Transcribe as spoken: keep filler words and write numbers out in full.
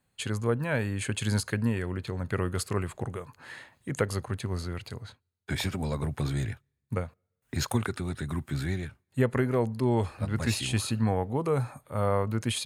Через два дня и еще через несколько дней я улетел на первые гастроли в Курган. И так закрутилось, завертелось. То есть это была группа «Звери»? Да. И сколько ты в этой группе «Звери»? Я проиграл до две тысячи седьмого года. А в две тысячи